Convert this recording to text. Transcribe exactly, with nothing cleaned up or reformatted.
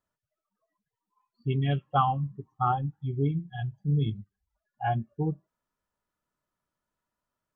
He knelt down to climb Irene and to me, and put